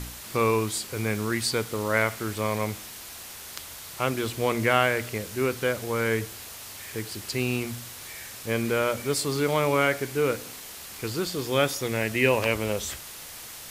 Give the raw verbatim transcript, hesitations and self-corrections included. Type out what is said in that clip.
posts and then reset the rafters on them. I'm just one guy, I can't do it that way. It takes a team, and uh, this was the only way I could do it, because this is less than ideal, having us